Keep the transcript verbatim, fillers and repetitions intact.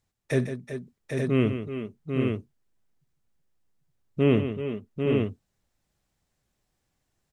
É, é, é, hum, hum, hum, hum, hum, hum.